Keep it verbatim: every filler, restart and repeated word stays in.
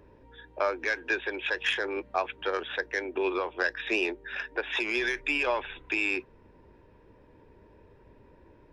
uh, get this infection after second dose of vaccine, the severity of the